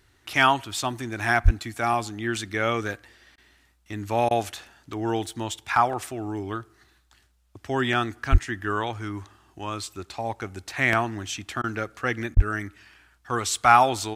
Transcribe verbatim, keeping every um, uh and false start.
account of something that happened two thousand years ago that involved the world's most powerful ruler, a poor young country girl who was the talk of the town when she turned up pregnant during her espousal